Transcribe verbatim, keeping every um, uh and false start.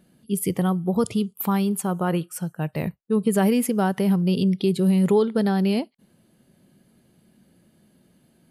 इसी तरह बहुत ही फाइन सा बारीक सा कट है, क्योंकि जाहिर सी बात है हमने इनके जो है रोल बनाने हैं।